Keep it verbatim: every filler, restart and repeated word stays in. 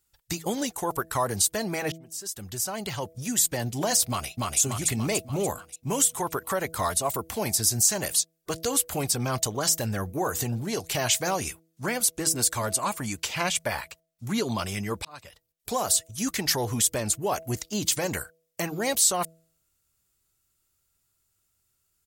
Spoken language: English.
The only corporate card and spend management system designed to help you spend less money, money so money, you can money, make money, more. Money. Most corporate credit cards offer points as incentives, but those points amount to less than their worth in real cash value. Ramps Business Cards offer you cash back, real money in your pocket. Plus, you control who spends what with each vendor. And Ramps software